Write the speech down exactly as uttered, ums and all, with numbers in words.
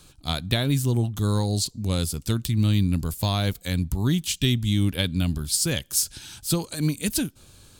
Uh, Daddy's Little Girls was at thirteen million, number five, and Breach debuted at number six. So, I mean, it's a